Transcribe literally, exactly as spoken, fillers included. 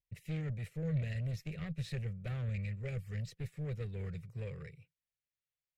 Fear before men is the opposite of bowing in reverence before the Lord of glory.